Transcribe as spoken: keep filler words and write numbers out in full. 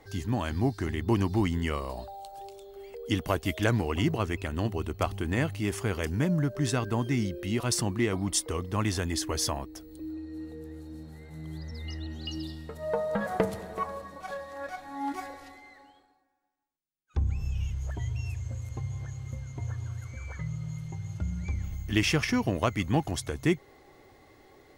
Effectivement un mot que les bonobos ignorent. Ils pratiquent l'amour libre avec un nombre de partenaires qui effraierait même le plus ardent des hippies rassemblés à Woodstock dans les années soixante. Les chercheurs ont rapidement constaté